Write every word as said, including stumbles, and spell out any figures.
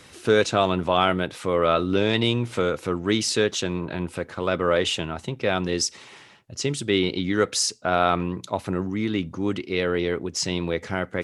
fertile environment for uh, learning, for for research, and and for collaboration. I think um, there's it seems to be Europe's um, often a really good area, it would seem, where chiropractic